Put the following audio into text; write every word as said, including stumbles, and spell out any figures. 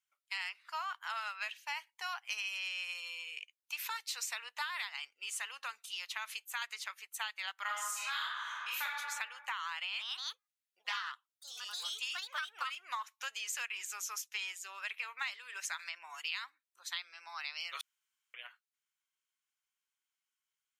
Ecco, oh, perfetto. E ti faccio salutare, li saluto anch'io. Ciao Fizzate, ciao Fizzate, alla prossima. Vi faccio salutare da Timothy con il motto di sorriso sospeso, perché ormai lui lo sa a memoria. Lo sa in memoria, vero?